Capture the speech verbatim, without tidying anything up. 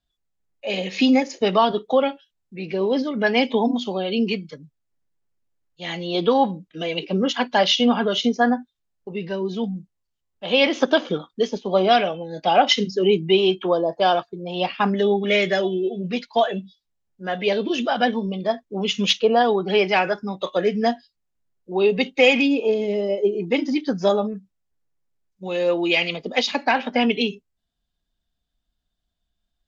آه، في ناس في بعض القرى بيجوزوا البنات وهم صغيرين جدا، يعني يا دوب ما ما يكملوش حتى عشرين واحد وعشرين سنة وبيجوزوهم. فهي لسه طفلة، لسه صغيرة، ما تعرفش مسؤولية بيت، ولا تعرف ان هي حمل وولادة و- وبيت قائم. ما بياخدوش بقى بالهم من ده، ومش مشكلة، وهي دي عاداتنا وتقاليدنا. وبالتالي آه، البنت دي بتتظلم، و- ويعني ما تبقاش حتى عارفة تعمل ايه.